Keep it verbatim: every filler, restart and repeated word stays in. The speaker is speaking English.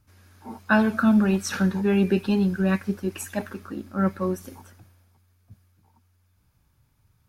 Other comrades from the very beginning reacted to it skeptically or opposed it.